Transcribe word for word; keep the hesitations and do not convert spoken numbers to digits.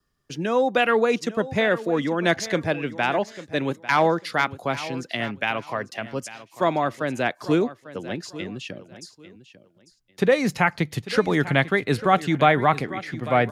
There's no better way to prepare for your next competitive battle than with our trap questions and battle card templates from our friends at Clue. The links in the show notes. Today's tactic to triple your connect rate is brought to you by Rocket Reach, who provides